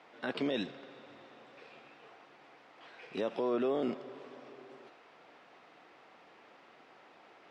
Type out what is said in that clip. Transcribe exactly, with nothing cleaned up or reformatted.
أكمل. يقولون